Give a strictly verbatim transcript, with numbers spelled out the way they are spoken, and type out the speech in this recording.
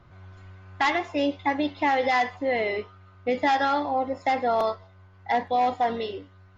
Balancing can be carried out through internal or external efforts and means.